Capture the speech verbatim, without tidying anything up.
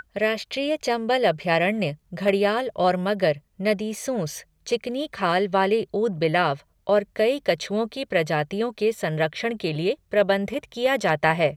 राष्ट्रीय चंबल अभयारण्य घड़ियाल और मगर, नदी सूँस, चिकनी खाल वाले ऊदबिलाव और कई कछुओं की प्रजातियों के संरक्षण के लिए प्रबंधित किया जाता है।